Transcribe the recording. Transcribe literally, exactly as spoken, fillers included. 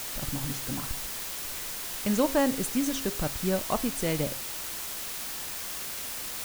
das noch nicht gemacht. Insofern ist dieses Stück Papier offiziell der